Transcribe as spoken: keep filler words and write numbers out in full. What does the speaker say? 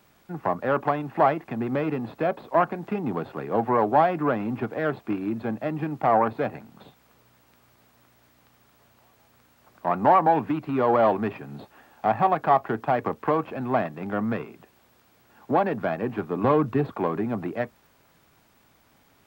from airplane flight can be made in steps or continuously over a wide range of airspeeds and engine power settings. On normal V T O L missions, a helicopter-type approach and landing are made. One advantage of the low disc loading of the X